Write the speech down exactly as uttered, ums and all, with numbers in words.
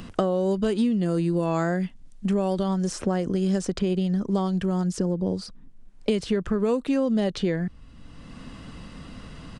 "Oh, but you know you are," drawled on the slightly hesitating, long-drawn syllables. "It's your parochial métier."